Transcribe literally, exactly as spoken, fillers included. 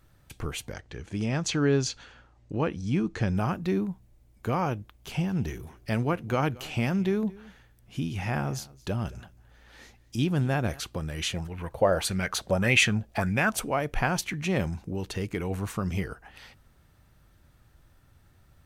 perspective? The answer is, what you cannot do, God can do. And what God can do, He has done. Even that explanation will require some explanation, and that's why Pastor Jim will take it over from here.